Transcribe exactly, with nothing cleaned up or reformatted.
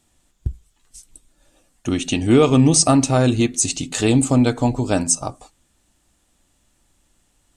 Durch den höheren Nussanteil hebt sich die Creme von der Konkurrenz ab.